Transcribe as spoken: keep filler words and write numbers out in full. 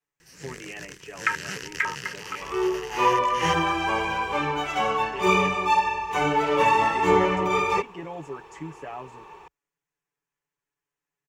for the N H L. If they get over two thousand